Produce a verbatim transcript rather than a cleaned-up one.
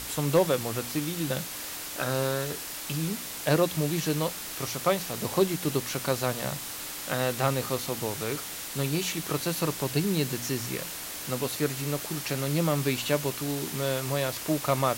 sądowe, może cywilne. I Erot mówi, że no proszę Państwa, dochodzi tu do przekazania danych osobowych. No jeśli procesor podejmie decyzję, no bo stwierdzi, no kurczę, no nie mam wyjścia, bo tu moja spółka matka